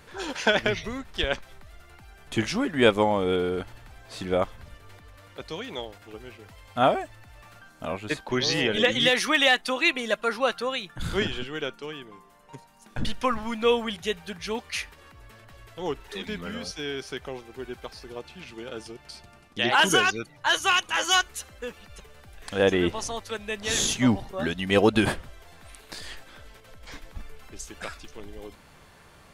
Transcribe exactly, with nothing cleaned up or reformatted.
Book. Tu le jouais lui avant, euh, Sylva? Hattori non, jamais joué. Ah ouais? Alors je sais Koji, il, a, il a joué les Hattori mais il a pas joué Hattori. Oui j'ai joué les Hattori mais... People who know will get the joke. Oh, au tout début c'est quand je jouais les persos gratuits, je jouais Azot. Azot, Azot, Azot. Allez, Siu, le numéro deux. Et c'est parti pour le numéro deux.